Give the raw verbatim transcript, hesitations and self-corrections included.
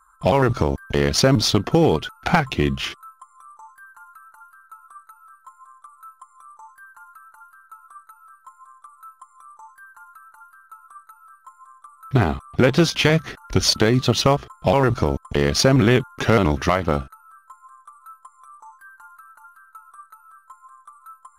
Oracle A S M Support Package. Now, let us check the status of Oracle A S M lib kernel driver.